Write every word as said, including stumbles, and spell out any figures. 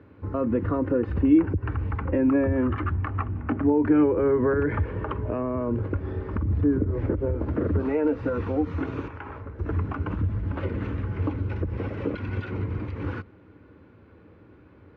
of the compost tea, and then we'll go over um, to the banana circle.